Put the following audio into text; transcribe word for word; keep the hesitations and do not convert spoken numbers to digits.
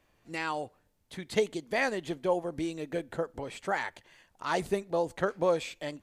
Now, to take advantage of Dover being a good Kurt Busch track, I think both Kurt Busch and